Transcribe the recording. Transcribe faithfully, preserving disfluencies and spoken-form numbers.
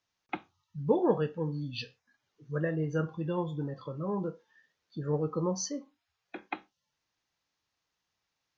Bon, répondis-je, voilà les imprudences de maître Land qui vont recommencer.